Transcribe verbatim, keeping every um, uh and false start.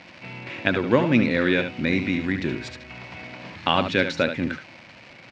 and the roaming area may be reduced. Objects that can